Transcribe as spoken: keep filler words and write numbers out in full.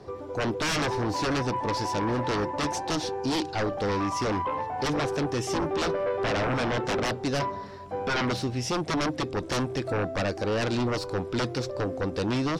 con todas las funciones de procesamiento de textos y autoedición. Es bastante simple para una nota rápida, pero lo suficientemente potente como para crear libros completos con contenidos